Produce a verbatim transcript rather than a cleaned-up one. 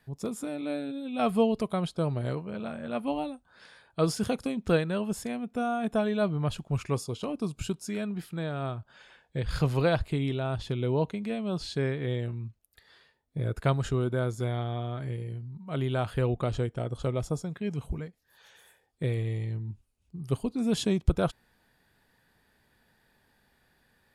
רוצה לעבור אותו כמה שיותר מהר ולעבור הלאה. אז הוא שיחק אותו עם טריינר וסיים את העלילה במשהו כמו שלוש עשרה שעות, אז הוא פשוט ציין בפני חברי הקהילה של Walking Gamers, שעד כמה שהוא יודע זה העלילה הכי ארוכה שהייתה עד עכשיו לאסאסינס קריד וכו'. וחוץ מזה שהתפתח